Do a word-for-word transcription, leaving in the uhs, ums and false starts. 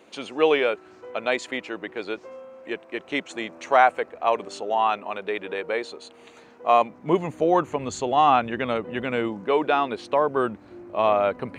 which is really a, a nice feature because it, it, it keeps the traffic out of the salon on a day-to-day basis. Um, moving forward from the salon, you're gonna, you're gonna go down the starboard uh, companion